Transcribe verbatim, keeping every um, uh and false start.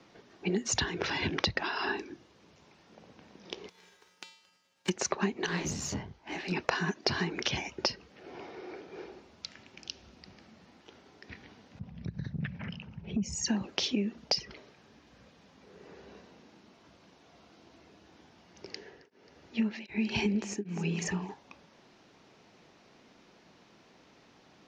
when it's time for him to go home. It's quite nice having a part-time cat. He's so cute. You're very handsome, Weasel.